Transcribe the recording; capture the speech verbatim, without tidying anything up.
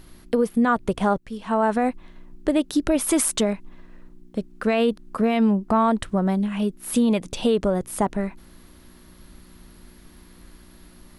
It was not the Kelpie, however, but the keeper's sister, the great, grim, gaunt woman I had seen at the table at supper.